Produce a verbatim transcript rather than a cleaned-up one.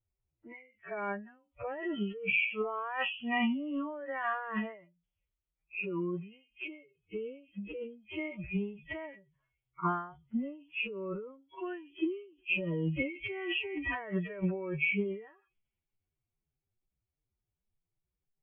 अपने कानों पर विश्वास नहीं हो रहा है। चोरी के एक दिन के भीतर आपने चोरों को ये जल्दी कैसे घर दबोच लिया?